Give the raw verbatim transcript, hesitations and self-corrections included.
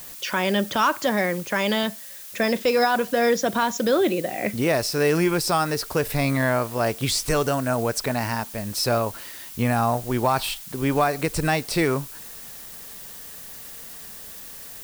trying to talk to her and trying to trying to figure out if there's a possibility there. Yeah, so they leave us on this cliffhanger of like, you still don't know what's going to happen. So, you know, we watch, we watch, get to night two.